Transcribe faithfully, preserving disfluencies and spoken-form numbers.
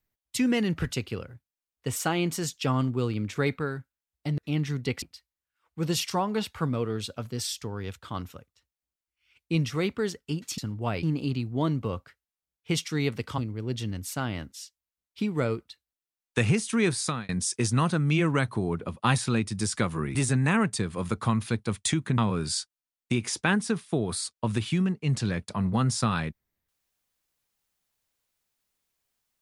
Two men in particular, the scientist John William Draper and Andrew Dickson, were the strongest promoters of this story of conflict. In Draper's eighteen eighty-one book, History of the Common Religion and Science, he wrote, "The history of science is not a mere record of isolated discoveries. It is a narrative of the conflict of two powers, the expansive force of the human intellect on one side